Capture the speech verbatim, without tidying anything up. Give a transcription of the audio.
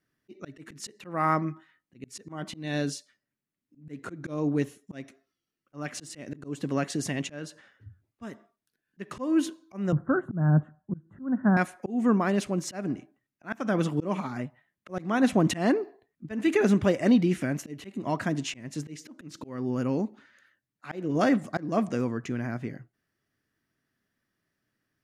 like they could sit Thuram, they could sit Martinez, they could go with like Alexis, the ghost of Alexis Sanchez, but the close on the first match was two and a half over minus one seventy, and I thought that was a little high. But like minus one ten, Benfica doesn't play any defense. They're taking all kinds of chances. They still can score a little. I love, I love the over two and a half here.